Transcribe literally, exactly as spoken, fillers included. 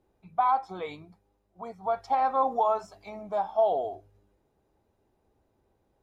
battling with whatever was in the hole.